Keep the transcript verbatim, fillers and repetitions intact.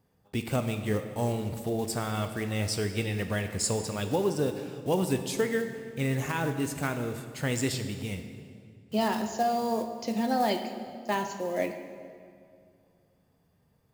becoming your own full-time freelancer, getting into branding consultant? Like, what was the what was the trigger, and then how did this kind of transition begin? Yeah, so to kind of like fast forward,